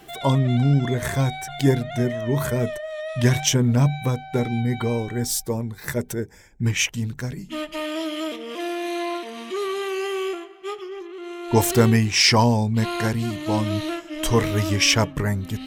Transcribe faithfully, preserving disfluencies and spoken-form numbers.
آن مور خط گرد رخت، گرچه نبود در نگارستان خط مشکین غریب. گفتم ای شام غریبان طره شبرنگ